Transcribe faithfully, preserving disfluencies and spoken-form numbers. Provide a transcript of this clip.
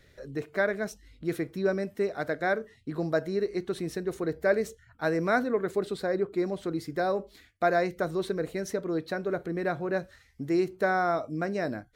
descargas y efectivamente atacar y combatir estos incendios forestales, además de los refuerzos aéreos que hemos solicitado para estas dos emergencias, aprovechando las primeras horas de esta mañana.